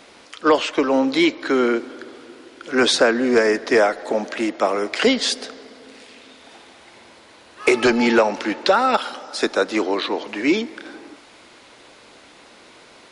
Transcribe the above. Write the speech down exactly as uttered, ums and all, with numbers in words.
Lorsque l'on dit que le salut a été accompli par le Christ, et deux mille ans plus tard, c'est-à-dire aujourd'hui,